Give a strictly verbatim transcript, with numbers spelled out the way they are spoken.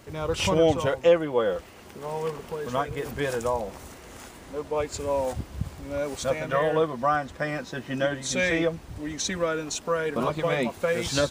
Now swarms are everywhere. They're all over the place. We're not right getting here. bit at all. No bites at all. You know, we'll stand Nothing, they're all over Brian's pants, as you know. You, you can see, see them. Well, you can see right in the spray. They're but not look at me. My face.